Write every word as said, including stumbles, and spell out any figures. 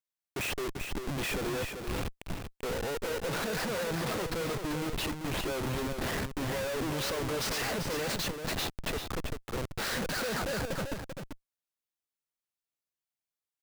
şey, şey dışarıya fotoğrafını çekmişler bayağı ulusal gazeteye falan çok çok